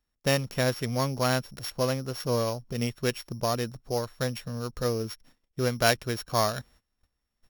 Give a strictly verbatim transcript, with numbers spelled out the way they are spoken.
Then, casting one glance at the swelling of the soil, beneath which the body of the poor Frenchman reposed, he went back to his car.